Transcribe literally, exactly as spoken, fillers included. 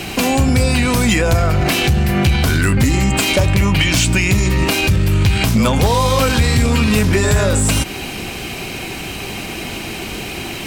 Умею я любить, как любишь ты, но волею небес